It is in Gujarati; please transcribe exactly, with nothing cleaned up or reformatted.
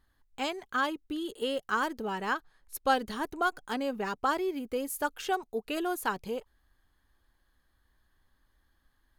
એનઆઈપીએઆર દ્વારા સ્પર્ધાત્મક અને વ્યાપારી રીતે સક્ષમ ઉકેલો સાથે